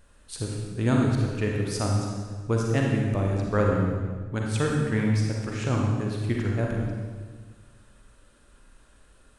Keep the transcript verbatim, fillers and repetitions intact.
So the youngest of Jacob's sons was envied by his brethren when certain dreams had foreshown his future happiness.